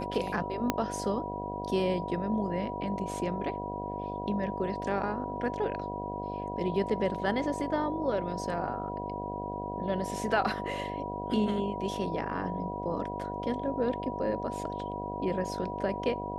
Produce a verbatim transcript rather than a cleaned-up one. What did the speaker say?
Es que a mí me pasó que yo me mudé en diciembre y Mercurio estaba retrógrado. Pero yo de verdad necesitaba mudarme, o sea, lo necesitaba. Y dije, ya, no importa, ¿qué es lo peor que puede pasar? Y resulta que